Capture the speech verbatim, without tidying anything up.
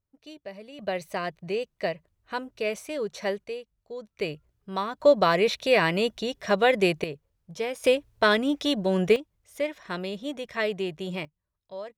की पहली बरसात देखकर, हम कैसे उछलते, कूदते, माँ को बारिश के आने की खबर देते, जैसे, पानी की बूंदें, सिर्फ़ हमें ही दिखाई देती हैं, और